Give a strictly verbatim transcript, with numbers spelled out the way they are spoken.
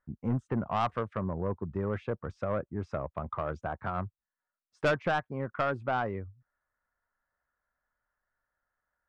an instant offer from a local dealership or sell it yourself on cars dot com. Start tracking your car's value.